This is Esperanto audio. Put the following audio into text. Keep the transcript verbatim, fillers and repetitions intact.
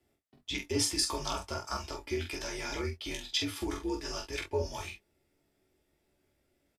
Ĝi estis konata antaŭ kelke da jaroj kiel ĉefurbo de la terpomoj.